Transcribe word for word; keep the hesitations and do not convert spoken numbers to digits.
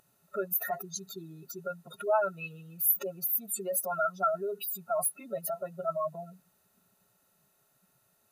pas une stratégie qui est, qui est bonne pour toi, mais si tu investis, tu laisses ton argent là, puis tu y penses plus, ben ça peut être vraiment bon.